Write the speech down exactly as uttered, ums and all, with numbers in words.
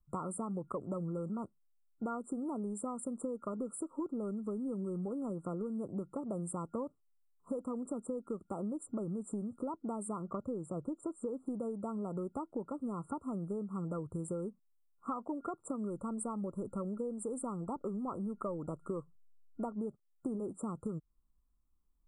tạo ra một cộng đồng lớn mạnh. Đó chính là lý do sân chơi có được sức hút lớn với nhiều người mỗi ngày và luôn nhận được các đánh giá tốt. Hệ thống trò chơi cược tại Mix bảy mươi chín Club đa dạng có thể giải thích rất dễ khi đây đang là đối tác của các nhà phát hành game hàng đầu thế giới. Họ cung cấp cho người tham gia một hệ thống game dễ dàng đáp ứng mọi nhu cầu đặt cược. Đặc biệt, tỷ lệ trả thưởng